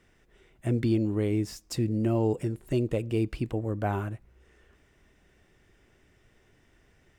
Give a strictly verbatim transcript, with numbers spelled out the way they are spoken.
and being raised to know and think that gay people were bad.